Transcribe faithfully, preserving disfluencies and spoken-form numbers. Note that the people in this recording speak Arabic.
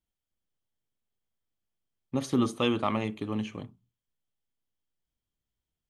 نفس الستايل بتاع ماجد الكدواني شويه.